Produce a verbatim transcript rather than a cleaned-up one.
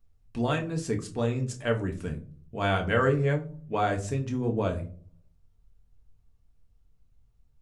Blindness explains everything. Why I marry him, why I send you away.